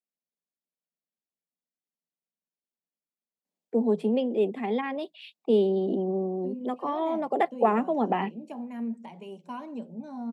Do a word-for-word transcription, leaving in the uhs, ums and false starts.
Từ Hồ Chí Minh đến Thái Lan ấy, thì Ừm, nó cái đó có là nó có đắt tùy quá vào không hả thời bạn? điểm trong năm, tại vì có những, ơ